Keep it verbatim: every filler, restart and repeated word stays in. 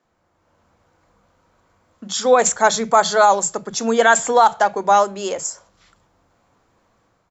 джой скажи пожалуйста почему ярослав такой балбес